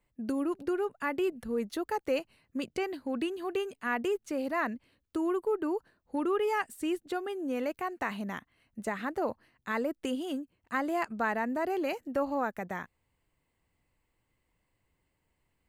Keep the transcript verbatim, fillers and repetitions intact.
ᱫᱩᱲᱩᱵ ᱫᱩᱲᱩᱵ ᱟᱹᱰᱤ ᱫᱷᱳᱨᱡᱳ ᱠᱟᱛᱮ ᱢᱤᱫᱴᱟᱝ ᱦᱩᱰᱤᱧ ᱦᱩᱰᱤᱧ ᱟᱹᱰᱤ ᱪᱮᱦᱨᱟᱱ ᱛᱩᱲ ᱜᱩᱰᱩ ᱦᱩᱲᱩ ᱨᱮᱭᱟᱜ ᱥᱤᱥ ᱡᱚᱢᱤᱧ ᱧᱮᱞᱮ ᱠᱟᱱ ᱛᱟᱦᱮᱱᱟ ᱡᱟᱦᱟᱸ ᱫᱚ ᱟᱞᱮ ᱛᱤᱦᱤᱧ ᱟᱞᱮᱭᱟᱜ ᱵᱟᱨᱟᱱᱫᱟ ᱨᱮᱞᱮ ᱫᱚᱦᱚ ᱟᱠᱟᱫᱟ ᱾